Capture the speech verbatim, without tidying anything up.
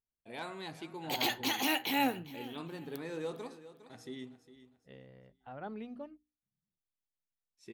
Agregame así como, como el nombre entre medio de otros. Así. Eh, Abraham Lincoln. Sí.